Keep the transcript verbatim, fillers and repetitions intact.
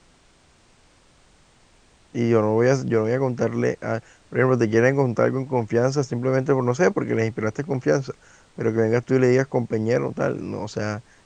Y yo no voy a, yo no voy a contarle a, por ejemplo, te quieren contar con confianza simplemente por, no sé, porque les inspiraste confianza, pero que vengas tú y le digas compañero, tal, no, o sea,